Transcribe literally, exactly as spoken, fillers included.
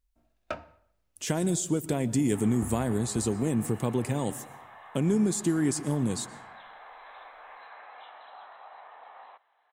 China's swift I D of a new virus is a win for public health. A new mysterious illness